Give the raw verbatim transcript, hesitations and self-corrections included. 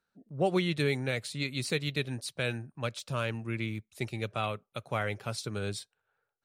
what were you doing next? You, you said you didn't spend much time really thinking about acquiring customers.